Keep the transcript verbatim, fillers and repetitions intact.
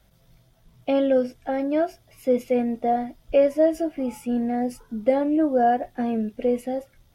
En los años sesenta esas oficinas dan lugar a empresas